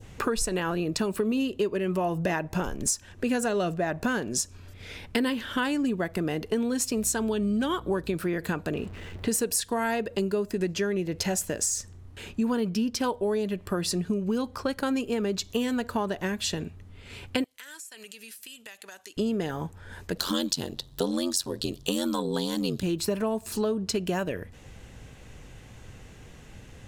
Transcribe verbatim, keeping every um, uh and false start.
personality and tone. For me, it would involve bad puns because I love bad puns. And I highly recommend enlisting someone not working for your company to subscribe and go through the journey to test this. You want a detail-oriented person who will click on the image and the call to action. And ask them to give you feedback about the email, the content, the links working, and the landing page, that it all flowed together.